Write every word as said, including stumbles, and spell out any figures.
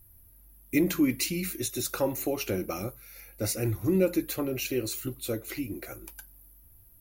Intuitiv ist es kaum vorstellbar, dass ein hunderte Tonnen schweres Flugzeug fliegen kann.